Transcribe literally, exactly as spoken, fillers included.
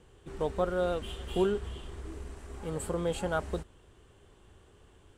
proper full information आपको